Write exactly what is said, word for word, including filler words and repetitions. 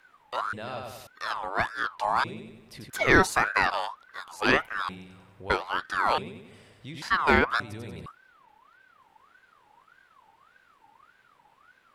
enough threatening to kill somebody. Exactly what you're doing. You should not be doing it.